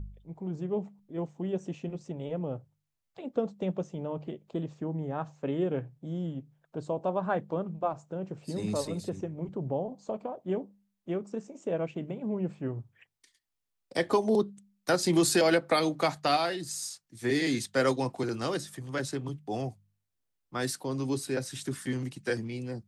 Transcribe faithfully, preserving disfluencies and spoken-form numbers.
Inclusive, eu, eu fui assistir no cinema, tem tanto tempo assim não, aque- aquele filme A Freira, e o pessoal tava hypando bastante o filme, Sim, sim, falando que ia ser sim. muito bom, só que ó, eu, eu, de ser sincero, achei bem ruim o filme. É como, assim, você olha para o cartaz, vê, espera alguma coisa. Não, esse filme vai ser muito bom. Mas quando você assiste o filme que termina